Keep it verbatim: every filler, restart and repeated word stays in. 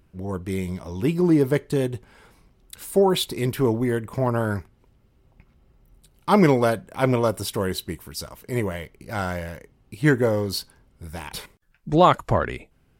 or being illegally evicted, forced into a weird corner. I'm gonna let I'm gonna let the story speak for itself. Anyway, uh, here goes that. Block Party.